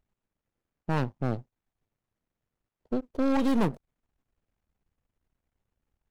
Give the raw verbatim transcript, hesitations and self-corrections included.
うんうん。ここでの